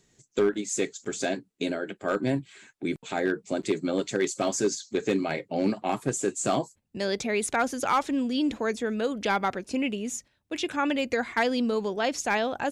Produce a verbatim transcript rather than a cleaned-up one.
thirty-six percent in our department. We've hired plenty of military spouses within my own office itself. Military spouses often lean towards remote job opportunities, which accommodate their highly mobile lifestyle as